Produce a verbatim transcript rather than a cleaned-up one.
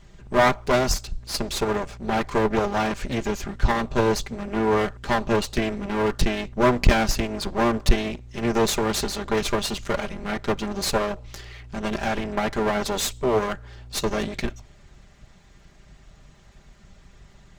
rock dust, some sort of microbial life, either through compost, manure, composting, manure tea, worm castings, worm tea. Any of those sources are great sources for adding microbes into the soil, and then adding mycorrhizal spore so that you can